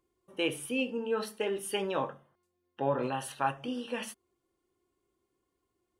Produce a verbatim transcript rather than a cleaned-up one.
designios del Señor por las fatigas